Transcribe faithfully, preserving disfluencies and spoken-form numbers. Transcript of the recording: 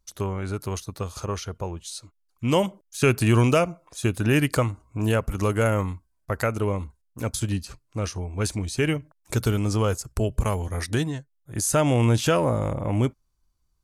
что из этого что-то хорошее получится. Но все это ерунда, все это лирика. Я предлагаю покадрово обсудить нашу восьмую серию, которая называется «По праву рождения». И с самого начала мы